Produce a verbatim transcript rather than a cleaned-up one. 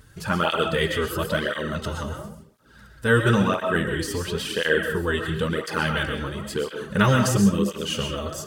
time out of the day to reflect on your own mental health. There have been a lot of great resources shared for where you can donate time and or money to, and I'll link some of those in the show notes.